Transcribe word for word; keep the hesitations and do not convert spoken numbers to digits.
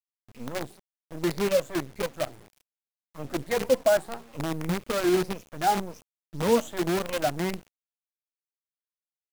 No, es decir, el sentido claro. Aunque el tiempo pasa, en el minuto de Dios esperamos, no se borre la mente.